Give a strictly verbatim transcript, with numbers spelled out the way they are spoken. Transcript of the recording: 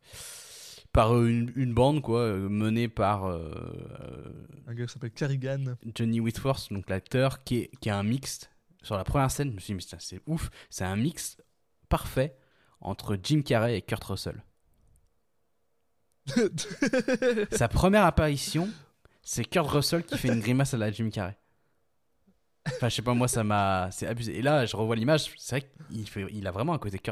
par une, une bande quoi, menée par euh, un gars qui s'appelle Carrigan, Johnny Whitworth, donc l'acteur, qui est, qui est un mixte. Sur la première scène, je me suis dit, mais c'est ouf, c'est un mix parfait entre Jim Carrey et Kurt Russell. Sa première apparition, c'est Kurt Russell qui fait une grimace à la Jim Carrey. Enfin, je sais pas, moi, ça m'a... C'est abusé. Et là, je revois l'image, c'est vrai qu'il fait... il a vraiment un côté Kurt